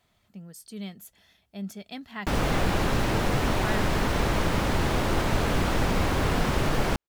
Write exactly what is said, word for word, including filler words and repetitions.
with students and to impact them.